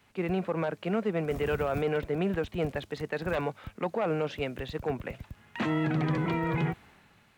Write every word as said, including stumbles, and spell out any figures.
Quieren informar que no deben vender oro a menos de mil doscientas pesetas gramo, lo cual no siempre se cumple.